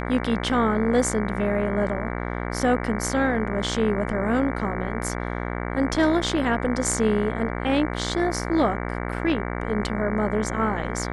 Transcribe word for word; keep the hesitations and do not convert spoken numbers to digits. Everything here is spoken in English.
Yuki-chan listened very little, so concerned was she with her own comments, until she happened to see an anxious look creep into her mother's eyes